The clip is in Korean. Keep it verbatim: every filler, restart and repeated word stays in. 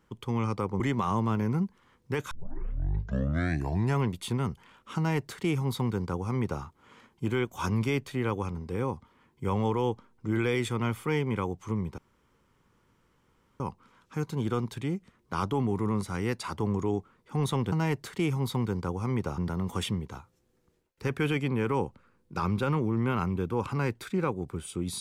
소통을 하다 보면 우리 마음 안에는 내 감정에 영향을 미치는 하나의 틀이 형성된다고 합니다. 이를 관계의 틀이라고 하는데요. 영어로 relational frame이라고 부릅니다. 하여튼 이런 틀이 나도 모르는 사이에 자동으로 형성된 하나의 틀이 형성된다고 합니다. 한다는 것입니다. 대표적인 예로 남자는 울면 안 돼도 하나의 틀이라고 볼 수